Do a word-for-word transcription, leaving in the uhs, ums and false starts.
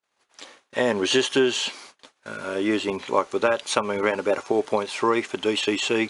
and resistors, uh, using like for that something around about a four point three for D C C,